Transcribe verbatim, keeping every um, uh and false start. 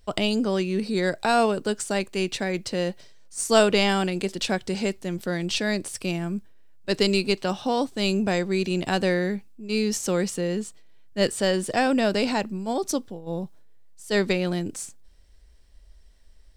angle you hear, oh, it looks like they tried to slow down and get the truck to hit them for insurance scam. But then you get the whole thing by reading other news sources that says, oh no, they had multiple surveillance